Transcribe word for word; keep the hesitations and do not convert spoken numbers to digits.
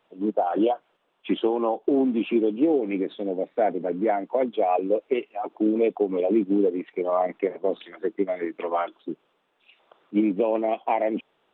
in Italia ci sono undici regioni che sono passate dal bianco al giallo e alcune, come la Liguria, rischiano anche la prossima settimana di trovarsi in zona arancione.